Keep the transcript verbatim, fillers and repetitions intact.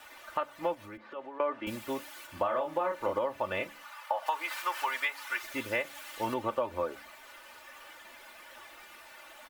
হিংসাত্মক দৃশ্যবোৰৰ দিনটোত বাৰম্বাৰ প্ৰদৰ্শনে অসহিষ্ণু পৰিৱেশ সৃষ্টিতহে অনুঘটক হয়।